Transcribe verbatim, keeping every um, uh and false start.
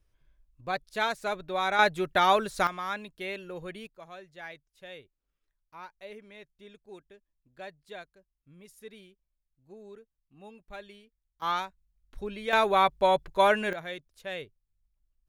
बच्चासभ द्वारा जुटाओल सामानकेँ लोहड़ी कहल जाइत छै आ एहिमे तिलकुट, गज्जक, मिश्री, गुड़, मूंगफली आ फुलिया वा पॉपकॉर्न रहैत छै।